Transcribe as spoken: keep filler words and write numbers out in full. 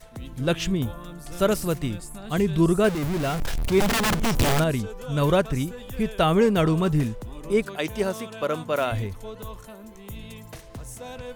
लक्ष्मी, सरस्वती आणि दुर्गा देवीला केंद्रवरती ठेवणारी नवरात्री ही तामिळनाडूमधील एक ऐतिहासिक परंपरा आहे.